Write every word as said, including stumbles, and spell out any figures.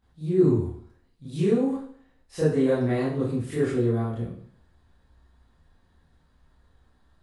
You, you, said the young man, looking fearfully around him.